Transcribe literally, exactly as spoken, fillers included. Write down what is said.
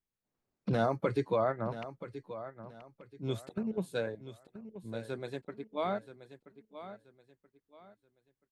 Não, particular, não. Não, particular, não. Não, No particular, stand não. não sei, No stand não mas, sei. mas em particular, Mas, mas em particular, mas em particular, mas em particular.